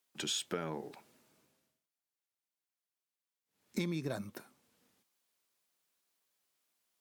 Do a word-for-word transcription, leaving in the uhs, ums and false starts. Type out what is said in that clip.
To spell. Imigrante.